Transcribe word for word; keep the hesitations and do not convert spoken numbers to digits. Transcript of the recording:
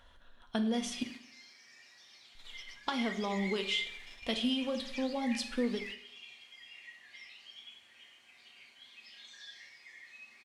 unless he... I have long wished that he would for once prove it.